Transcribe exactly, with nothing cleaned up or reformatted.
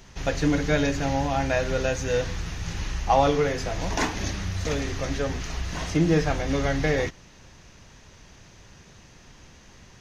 పచ్చిమిరకాయలు వేసాము and as well as ఆవాలు కూడా వేసాము. సో ఇది కొంచెం సిమ్ చేసాము ఎందుకంటే